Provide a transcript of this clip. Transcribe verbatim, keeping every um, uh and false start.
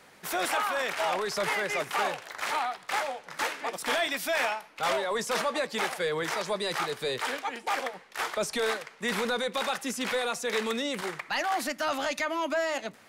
Ça, ça le fait. Ah oui, ça le fait, ça le fait. Parce que là, il est fait, hein. Ah oui, ah oui, ça je vois bien qu'il est fait, oui, ça je vois bien qu'il est fait. Parce que, dites, vous n'avez pas participé à la cérémonie, vous? Bah non, c'est un vrai camembert.